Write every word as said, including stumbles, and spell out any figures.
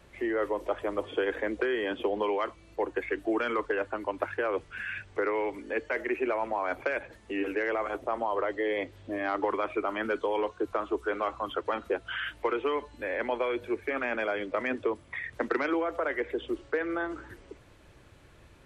siga contagiándose gente y, en segundo lugar, porque se curen los que ya están contagiados. Pero esta crisis la vamos a vencer y el día que la venzamos habrá que eh, acordarse también de todos los que están sufriendo las consecuencias. Por eso eh, hemos dado instrucciones en el ayuntamiento, en primer lugar, para que se suspendan